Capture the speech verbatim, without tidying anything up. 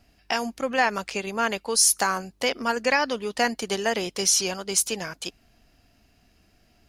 È un problema che rimane costante malgrado gli utenti della rete siano destinati